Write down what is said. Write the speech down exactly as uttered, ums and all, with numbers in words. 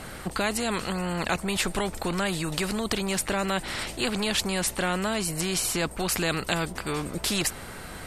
В МКАДе отмечу пробку на юге, внутренняя сторона и внешняя сторона. Здесь после Киевска